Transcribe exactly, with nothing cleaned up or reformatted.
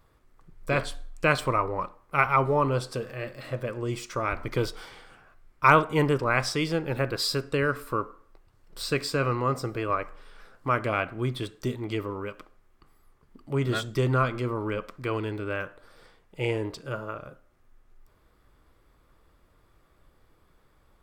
That's that's what I want. I, I want us to have at least tried, because I ended last season and had to sit there for six, seven months and be like, my God, we just didn't give a rip. We just no. did not give a rip going into that. And uh,